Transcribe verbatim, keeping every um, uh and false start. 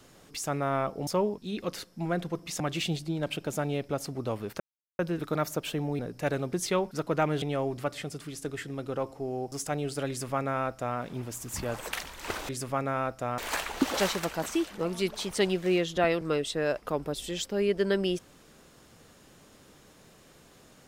Podpisana umową i od momentu podpisania ma dziesięć dni na przekazanie placu budowy. Wtedy wykonawca przejmuje teren obycją. Zakładamy, że nią dwa tysiące dwudziestego siódmego roku zostanie już zrealizowana ta inwestycja. Realizowana ta... W czasie wakacji? No, gdzie ci, co nie wyjeżdżają, mają się kąpać. Przecież to jedyne miejsce.